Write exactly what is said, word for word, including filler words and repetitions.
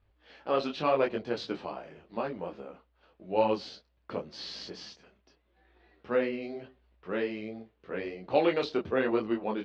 And as a child, I can testify, my mother was consistent. Praying, praying, praying, calling us to prayer whether we wanted